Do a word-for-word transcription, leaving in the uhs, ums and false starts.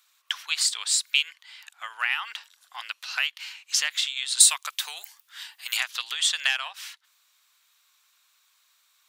twist or spin around on the plate is actually use a socket tool, and you have to loosen that off.